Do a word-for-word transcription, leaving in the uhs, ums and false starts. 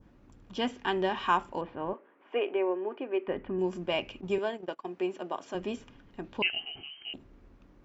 just under half also said they were motivated to move back given the complaints about service and poor